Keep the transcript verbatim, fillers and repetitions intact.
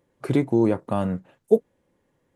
그리고 약간 꼭